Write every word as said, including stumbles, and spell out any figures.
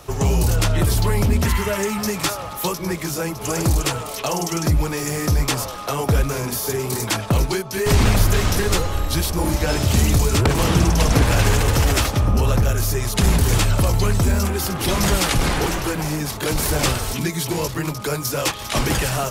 Yeah, the spring niggas cause I hate niggas. Fuck niggas, I ain't playing with them. I don't really wanna hear niggas. I don't got nothing to say, nigga. I'm with Big, steak dinner. Just know he got a key with him. And my little mama got it on push. All I gotta say is big man. If I run down, there's some drum round. All you better hear is gun sound. Niggas know I bring them guns out. I make it hot.